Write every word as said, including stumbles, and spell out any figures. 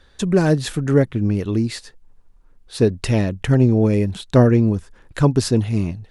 "It's obliged for directing me, at least," said Tad, turning away and starting with compass in hand.